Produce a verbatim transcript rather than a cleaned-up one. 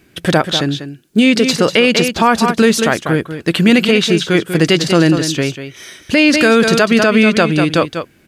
Production. New Digital Age is part of the Blue Stripe Group, the communications group for the digital industry. Please go to w w w dot